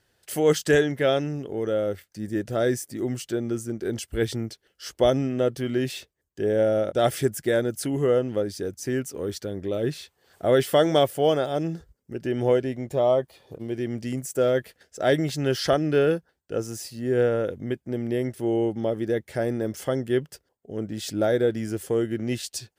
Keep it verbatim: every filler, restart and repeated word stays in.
vorstellen kann oder die Details, die Umstände sind entsprechend spannend natürlich. Der darf jetzt gerne zuhören, weil ich erzähle es euch dann gleich. Aber ich fange mal vorne an mit dem heutigen Tag, mit dem Dienstag. Es ist eigentlich eine Schande, dass es hier mitten im Nirgendwo mal wieder keinen Empfang gibt und ich leider diese Folge nicht